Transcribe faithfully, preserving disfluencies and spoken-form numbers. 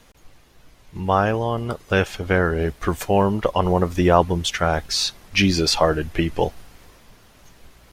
Mylon LeFevre performed on one of the album's tracks, "Jesus Hearted People".